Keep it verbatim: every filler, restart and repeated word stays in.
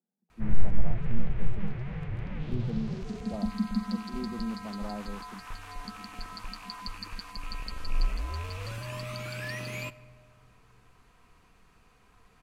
не понравилось. Людям не всегда, вот людям не понравился.